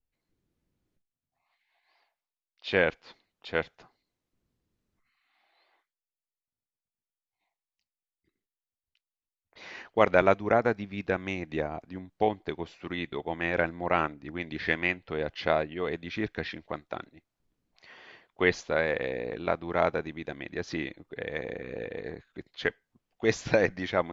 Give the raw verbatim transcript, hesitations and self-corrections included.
Certo, certo. Guarda, la durata di vita media di un ponte costruito come era il Morandi, quindi cemento e acciaio, è di circa cinquanta anni. Questa è la durata di vita media, sì, eh, cioè, questa è, diciamo,